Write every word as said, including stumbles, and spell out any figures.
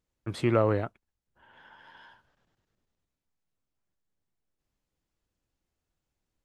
تمثيله أوي يعني.